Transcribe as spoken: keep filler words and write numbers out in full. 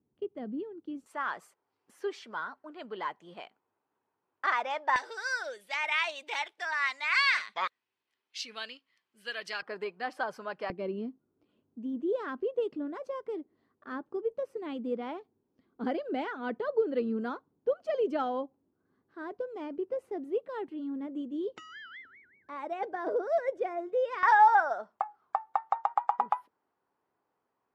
कि तभी उनकी सास सुषमा उन्हें बुलाती है। अरे बहू, जरा इधर तो आना। शिवानी, जरा जाकर देखना सासू माँ क्या कह रही है। दीदी आप ही देख लो ना जाकर, आपको भी तो सुनाई दे रहा है। अरे मैं आटा गूंद रही हूँ ना, तुम चली जाओ। हाँ तो मैं भी तो सब्जी काट रही हूँ ना दीदी। अरे बहू जल्दी आओ।